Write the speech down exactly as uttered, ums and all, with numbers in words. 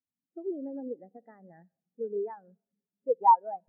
ทุกวีไม่มันหยุดราชการนะรู้หรือยังหยุดยาวด้วย